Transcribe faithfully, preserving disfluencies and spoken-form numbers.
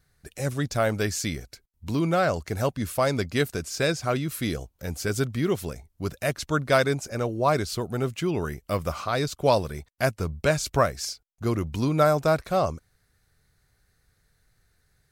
every time they see it. Blue Nile can help you find the gift that says how you feel and says it beautifully, with expert guidance and a wide assortment of jewelry of the highest quality at the best price. Go to Blue Nile dot com.